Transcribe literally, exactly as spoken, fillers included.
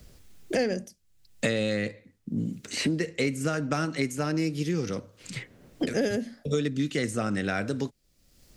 Evet. Ee, şimdi ecza ben eczaneye giriyorum. Evet. Böyle büyük eczanelerde bu